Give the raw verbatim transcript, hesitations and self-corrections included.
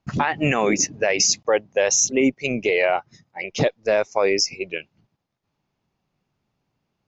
At night they spread their sleeping gear and kept their fires hidden.